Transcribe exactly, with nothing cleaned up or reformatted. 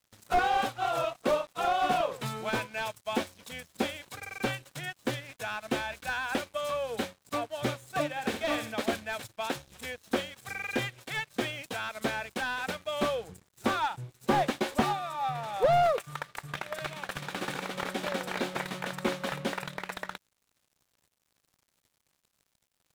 Oh, oh, oh, oh. Whenever she hits me, hits me, dynamite, dynamo. I wanna say that again. Whenever she hits me, hits me, dynamite, dynamo. Ah, hey, ah. Woo!